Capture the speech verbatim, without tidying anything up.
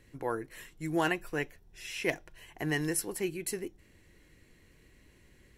board, you want to click ship, and then this will take you to the